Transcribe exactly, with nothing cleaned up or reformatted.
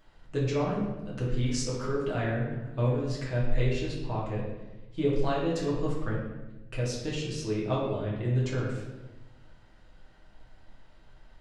Then drawing the piece of curved iron over this capacious pocket, he applied it to a hoofprint conspicuously outlined in the turf.